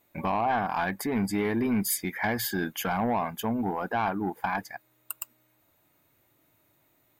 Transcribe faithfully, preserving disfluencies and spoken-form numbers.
广案而间接令其开始转往中国大陆发展。